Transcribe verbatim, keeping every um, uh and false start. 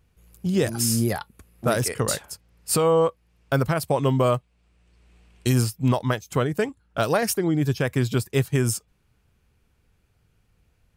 Yes. Yeah. That is correct. So, and the passport number is not matched to anything. Uh, last thing we need to check is just if his